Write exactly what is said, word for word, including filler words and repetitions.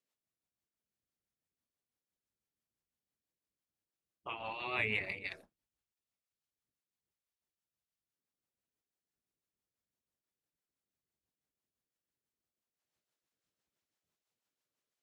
Oh, iya iya.